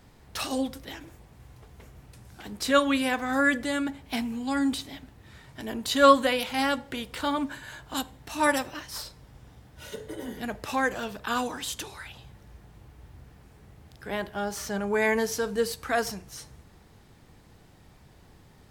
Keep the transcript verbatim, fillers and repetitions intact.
told them, until we have heard them and learned them, and until they have become a part of us and a part of our story. Grant us an awareness of this presence